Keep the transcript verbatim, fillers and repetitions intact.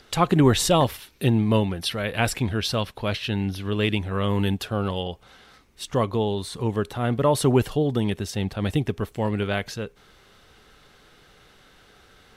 talking to herself in moments, right? Asking herself questions, relating her own internal struggles over time, but also withholding at the same time. I think the performative accent